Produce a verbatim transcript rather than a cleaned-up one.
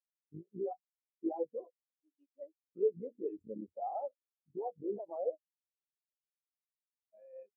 Ja, ja also, reagiert er ist nämlich da, dort, wenn dabei,